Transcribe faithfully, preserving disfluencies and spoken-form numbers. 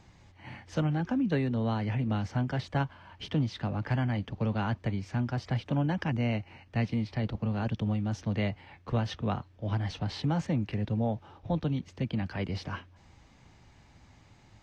その中身というのはやはりまあ参加した人にしかわからないところがあったり、参加した人の中で大事にしたいところがあると思いますので、詳しくはお話はしませんけれども、本当に素敵な会でした。